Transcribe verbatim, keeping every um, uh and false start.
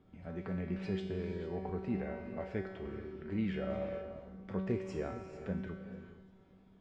Adică ne lipsește ocrotirea, afectul, grija, protecția pentru